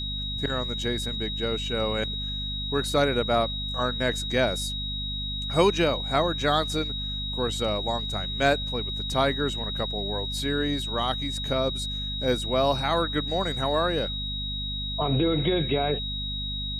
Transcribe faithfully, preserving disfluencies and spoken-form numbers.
here on the Jason Big Joe Show, and we're excited about our next guest. Hojo, Howard Johnson, of course, a longtime Met, played with the Tigers, won a couple of World Series, Rockies, Cubs as well. Howard, good morning. How are you? I'm doing good, guys.